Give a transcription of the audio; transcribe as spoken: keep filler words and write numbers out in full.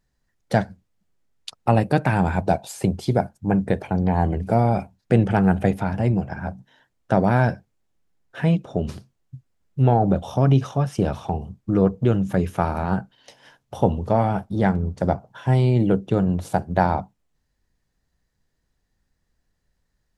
จากอะไรก็ตามอะครับแบบสิ่งที่แบบมันเกิดพลังงานมันก็เป็นพลังงานไฟฟ้าได้หมดอะครับแต่ว่าให้ผมมองแบบข้อดีข้อเสียของรถยนต์ไฟฟ้าผมก็ยังจะแบบให้รถยนต์สันดาป